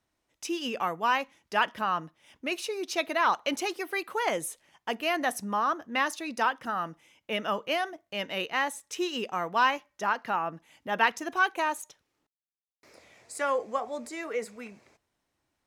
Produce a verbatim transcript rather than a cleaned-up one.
T E R Y dot com. Make sure you check it out and take your free quiz. Again, that's mom mastery dot com. M O M M A S T E R Y dot com. Now back to the podcast. So what we'll do is we